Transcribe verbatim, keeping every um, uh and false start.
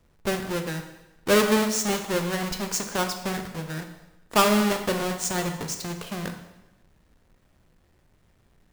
Burnt River. Roadway Snake River and takes across Burnt River, following up the north side of this to the camp.